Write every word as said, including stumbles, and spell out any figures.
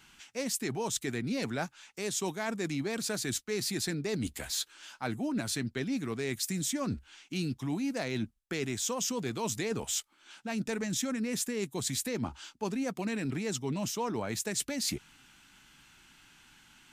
Este bosque de niebla es hogar de diversas especies endémicas, algunas en peligro de extinción, incluida el perezoso de dos dedos. La intervención en este ecosistema podría poner en riesgo no solo a esta especie,